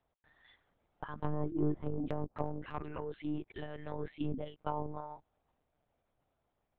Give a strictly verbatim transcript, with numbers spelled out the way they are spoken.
爸爸邀請咗鋼琴老師、梁老師嚟幫我